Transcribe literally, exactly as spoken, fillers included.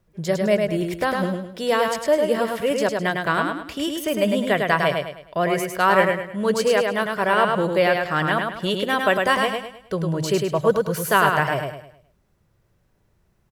जब मैं देखता हूँ कि आजकल यह फ्रिज अपना काम ठीक से नहीं करता है और इस कारण मुझे अपना खराब हो गया खाना फेंकना पड़ता है, तो मुझे बहुत गुस्सा आता है।